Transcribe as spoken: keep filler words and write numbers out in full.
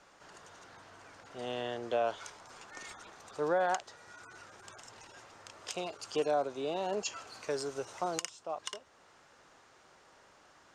and uh, the rat can't get out of the end because of the harness stops it.